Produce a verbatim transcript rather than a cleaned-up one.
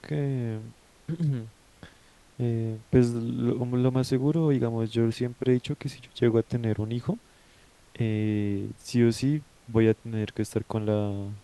que eh, pues lo, lo más seguro, digamos, yo siempre he dicho que si yo llego a tener un hijo, eh, sí o sí voy a tener que estar con la,